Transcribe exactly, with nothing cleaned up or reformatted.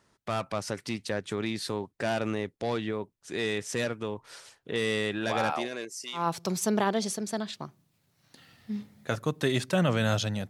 Papa, salchicha, chorizo, carne, pollo, eh, cerdo, eh, la wow. gratina en sí. A v tom jsem ráda, že jsem se našla. Katko, ty i v té novinářině,